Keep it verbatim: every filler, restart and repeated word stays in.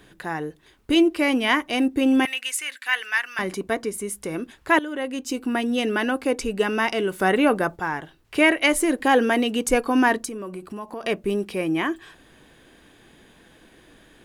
Kal. Piny Kenya en piny manigi sirkal mar multi-party system kalure gi chik manyien manoket higa ma eluf ariyo gi apar. Ker e sirkal manigi teko mar timo gik moko e piny Kenya.